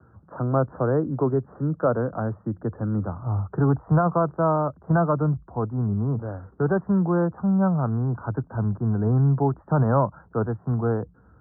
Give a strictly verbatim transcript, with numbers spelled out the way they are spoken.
장마철에 이 곡의 진가를 알 수 있게 됩니다. 아, 그리고 지나가자 지나가던 버디님이 네. 여자친구의 청량함이 가득 담긴 레인보우 추천해요. 여자친구의